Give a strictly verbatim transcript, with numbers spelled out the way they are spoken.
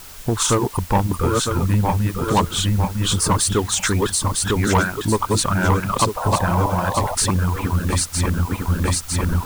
Also, a bomb burst on me once, since I still street, I still went, look as I went up and down, I didn't see no human beings, no human beings, no